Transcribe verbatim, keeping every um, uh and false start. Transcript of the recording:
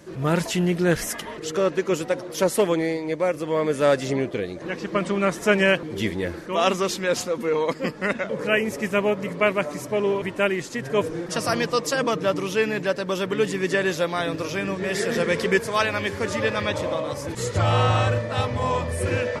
Marcin Niglewski. Szkoda tylko, że tak czasowo nie, nie bardzo, bo mamy za dziesięć minut trening. Jak się pan czuł na scenie? Dziwnie. Bardzo śmieszne było. Ukraiński zawodnik w barwach Krispolu Witalij Szczytkow. Czasami to trzeba dla drużyny, dlatego żeby ludzie wiedzieli, że mają drużynę w mieście, żeby kibicowali nam i chodzili na mecze do nas. Czarna mocy.